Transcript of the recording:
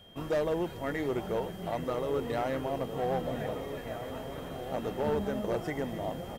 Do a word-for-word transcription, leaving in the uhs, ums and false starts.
அந்த அளவு பணிவு இருக்கோ அந்த அளவு நியாயமான கோபம். அந்த கோபத்தின் ரசிகன் தான்.